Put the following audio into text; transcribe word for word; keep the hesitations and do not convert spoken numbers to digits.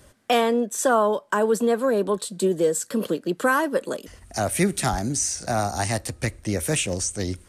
And so I was never able to do this completely privately. A few times uh, I had to pick the officials, the